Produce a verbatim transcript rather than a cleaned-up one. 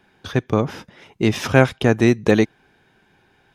Trepov est frère cadet d'Alexandre.